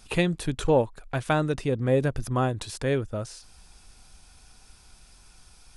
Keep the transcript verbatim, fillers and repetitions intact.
came to talk, I found that he had made up his mind to stay with us.